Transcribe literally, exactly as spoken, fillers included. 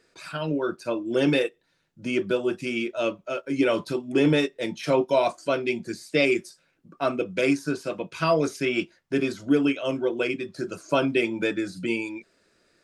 power to limit the ability of, uh, you know, to limit and choke off funding to states on the basis of a policy that is really unrelated to the funding that is being